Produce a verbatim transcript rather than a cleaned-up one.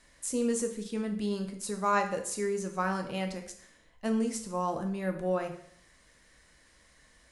It seemed as if a human being could survive that series of violent antics, and least of all, a mere boy.